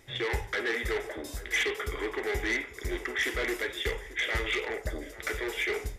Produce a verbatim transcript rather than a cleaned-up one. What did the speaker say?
Analyse en cours. Choc recommandé. Ne touchez pas le patient. Charge en cours. Attention.